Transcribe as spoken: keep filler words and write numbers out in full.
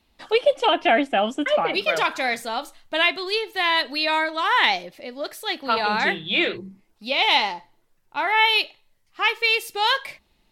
We can talk to ourselves. It's fine. We can talk to ourselves, but I believe that we are live. It looks like we Talking are. To you. Yeah. All right. Hi, Facebook.